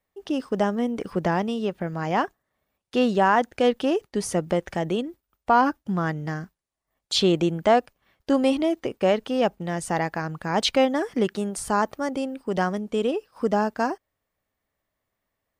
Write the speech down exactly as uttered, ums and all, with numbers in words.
کہ خداوند خدا نے یہ فرمایا کہ یاد کر کے تو سبت کا دن پاک ماننا، چھ دن تک تو محنت کر کے اپنا سارا کام کاج کرنا، لیکن ساتواں دن خداوند تیرے خدا کا